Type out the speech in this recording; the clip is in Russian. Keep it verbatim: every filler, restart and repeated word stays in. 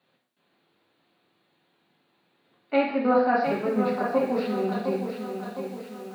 Эй ты блохастая вонючка, покушай моих детей.